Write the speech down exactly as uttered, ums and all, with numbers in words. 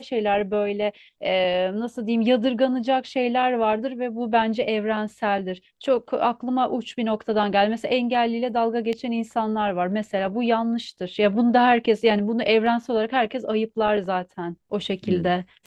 şeyler, böyle e, nasıl diyeyim, yadırganacak şeyler vardır ve bu bence evrenseldir. Çok aklıma uç bir noktadan geldi. Mesela engelliyle dalga geçen insanlar var. Mesela bu yanlıştır. Ya bunu da herkes, yani bunu evrensel olarak herkes ayıplar zaten o şekilde.